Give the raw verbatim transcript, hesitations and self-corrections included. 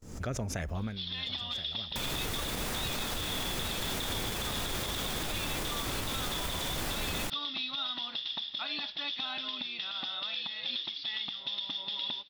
ก็สงสัยเพราะมันมีความสงสัยระหว่าง